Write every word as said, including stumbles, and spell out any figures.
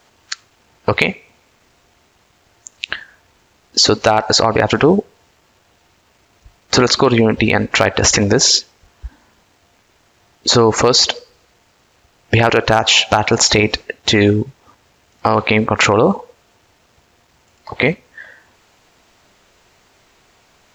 Okay, so that is all we have to do. So let's go to Unity and try testing this. So first we have to attach battle state to our game controller. Okay,